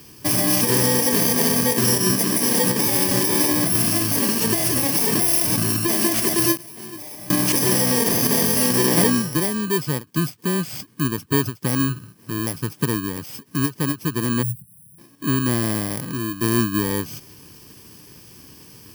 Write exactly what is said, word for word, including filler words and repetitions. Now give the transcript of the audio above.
Grandes artistas y después están las estrellas, y esta noche tenemos una de ellas.